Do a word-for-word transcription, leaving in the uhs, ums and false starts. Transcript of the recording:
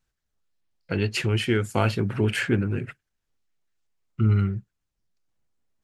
感觉情绪发泄不出去的那种。嗯。